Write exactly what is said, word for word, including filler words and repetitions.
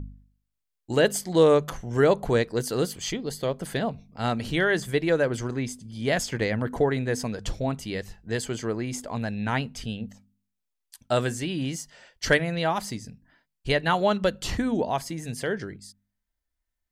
Let's look real quick. Let's let's shoot. Let's throw up the film. Um, here is video that was released yesterday. I'm recording this on the twentieth. This was released on the nineteenth of Aziz training in the offseason. He had not one but two offseason surgeries.